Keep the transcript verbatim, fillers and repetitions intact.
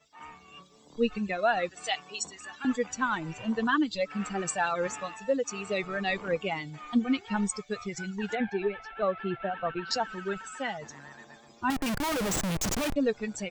We can go over set pieces a hundred times, and the manager can tell us our responsibilities over and over again, and when it comes to put it in, we don't do it, goalkeeper Bobby Shuttleworth said. I think all of us need to take a look and take